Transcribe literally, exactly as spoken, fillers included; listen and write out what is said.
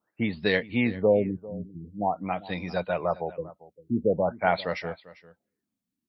he's there. He's the not not saying he's at that level, but he's their best pass rusher.